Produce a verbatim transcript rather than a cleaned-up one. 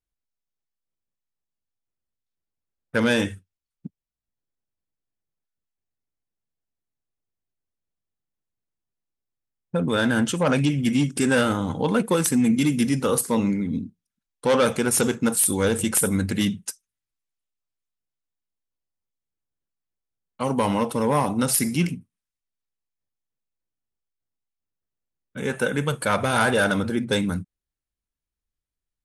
كمان. حلو، يعني هنشوف على جيل جديد كده. والله كويس ان الجيل الجديد ده اصلا طالع كده ثابت نفسه وعارف يكسب مدريد. اربع مرات ورا بعض نفس الجيل. هي تقريبا كعبها عالي على مدريد دايما.